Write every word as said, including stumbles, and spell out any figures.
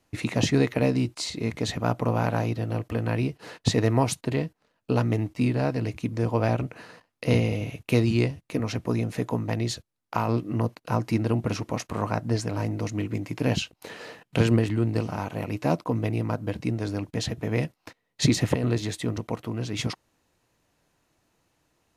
modificació de crèdits que se va aprovar ahir en el plenari se demostre la mentira de l'equip de govern eh, que dia que no se podien fer convenis al, no, al tindre un pressupost prorrogat des de l'any dos mil vint-i-tres. Res més lluny de la realitat, com veníem advertint des del P S P B, si se feien les gestions oportunes, això és